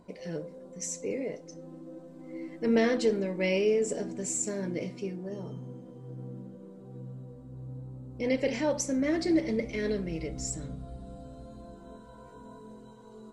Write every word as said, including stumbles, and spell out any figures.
of the Spirit. Imagine the rays of the sun, if you will. And if it helps, imagine an animated sun.